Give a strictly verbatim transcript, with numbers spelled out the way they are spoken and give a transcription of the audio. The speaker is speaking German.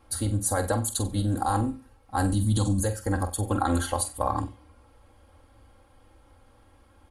trieben zwei Dampfturbinen an, an die wiederum sechs Generatoren angeschlossen waren.